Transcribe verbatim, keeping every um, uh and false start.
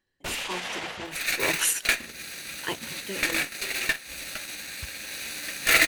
It's after the first frost. I, I don't know.